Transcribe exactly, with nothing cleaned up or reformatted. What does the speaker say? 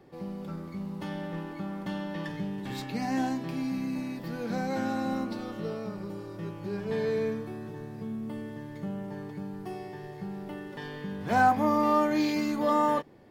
Just can't keep the hands of love at bay. Memory won't